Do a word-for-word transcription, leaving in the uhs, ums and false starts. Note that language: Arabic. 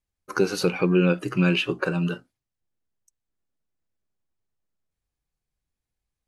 قصص الحب اللي ما بتكملش والكلام ده.